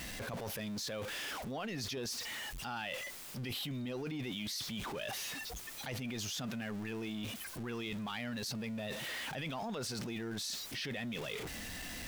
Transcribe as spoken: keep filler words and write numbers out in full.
a couple things. So one is just uh, the humility that you speak with, I think is something I really, really admire, and is something that I think all of us as leaders should emulate.